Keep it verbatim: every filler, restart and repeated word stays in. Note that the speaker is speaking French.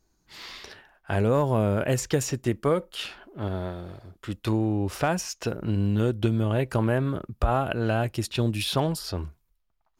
Alors, heu, est-ce qu'à cette époque, heu, plutôt faste, ne demeurait quand même pas la question du sens?